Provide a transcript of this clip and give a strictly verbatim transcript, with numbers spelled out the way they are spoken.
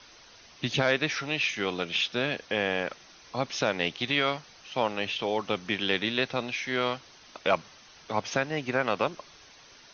Hikayede şunu işliyorlar işte. E, hapishaneye giriyor. Sonra işte orada birileriyle tanışıyor. Ya hapishaneye giren adam